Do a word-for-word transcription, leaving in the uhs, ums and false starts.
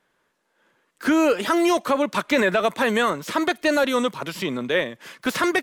그 향유옥합을 밖에 내다가 팔면 삼백 데나리온을 받을 수 있는데 그 삼백